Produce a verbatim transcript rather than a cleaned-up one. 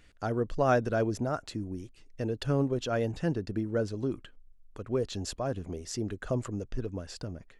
I replied that I was not too weak, in a tone which I intended to be resolute, but which, in spite of me, seemed to come from the pit of my stomach.